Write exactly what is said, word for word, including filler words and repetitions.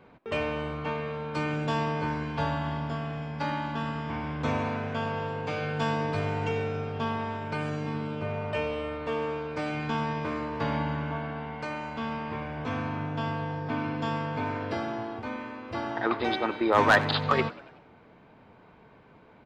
Everything's gonna be alright.